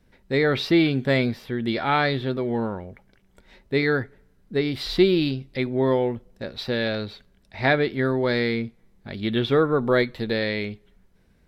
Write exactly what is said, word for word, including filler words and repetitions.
They are seeing things through the eyes of the world. They are they see a world that says, have it your way, you deserve a break today,